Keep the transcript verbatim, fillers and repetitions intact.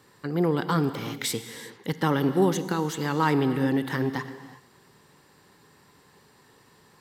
minulle anteeksi, että olen vuosikausia laiminlyönyt häntä.